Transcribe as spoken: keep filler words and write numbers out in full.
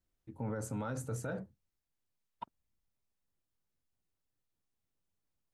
e conversa mais, tá certo?